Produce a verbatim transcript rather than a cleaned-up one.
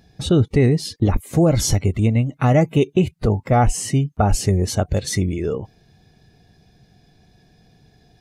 de ustedes, la fuerza que tienen hará que esto casi pase desapercibido.